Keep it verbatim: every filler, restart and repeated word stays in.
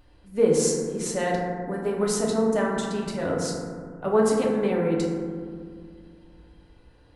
"This," he said, when they were settled down to details. "I want to get married."